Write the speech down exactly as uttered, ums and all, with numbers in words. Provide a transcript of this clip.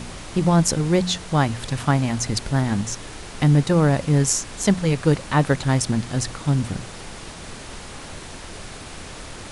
He wants a rich wife to finance his plans, and Medora is simply a good advertisement as a convert.